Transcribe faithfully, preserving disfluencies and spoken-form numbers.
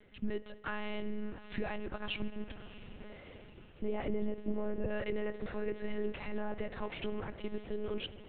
mit ein für eine Überraschung. Naja, in der letzten Folge, in der letzten Folge zu Helen Keller, der taubstummen Aktivistin und